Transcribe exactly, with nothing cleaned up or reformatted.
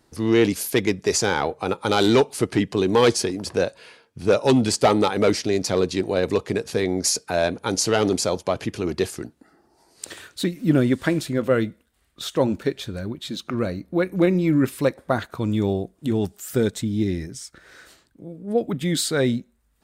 really figured this out, and, and I look for people in my teams that that understand that emotionally intelligent way of looking at things, um, and surround themselves by people who are different. So, you know, you're painting a very strong picture there, which is great. When, when you reflect back on your your thirty years, what would you say